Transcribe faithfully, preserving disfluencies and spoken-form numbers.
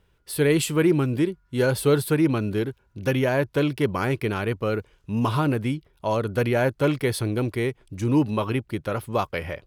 سریشوری مندر یا سورسوری مندر دریائے تل کے بائیں کنارے پر مہاندی اور دریائے تل کے سنگم کے جنوب مغرب کی طرف واقع ہے۔